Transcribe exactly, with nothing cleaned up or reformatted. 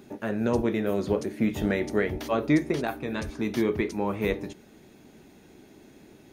and nobody knows what the future may bring. I do think that I can actually do a bit more here to